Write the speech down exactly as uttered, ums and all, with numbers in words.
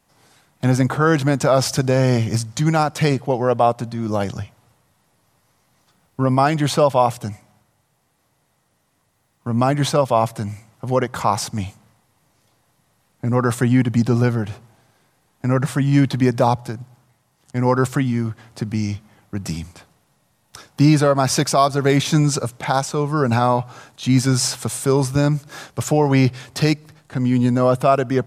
And his encouragement to us today is do not take what we're about to do lightly. Remind yourself often. Remind yourself often of what it cost me in order for you to be delivered, in order for you to be adopted, in order for you to be redeemed. These are my six observations of Passover and how Jesus fulfills them. Before we take communion, though, I thought it'd be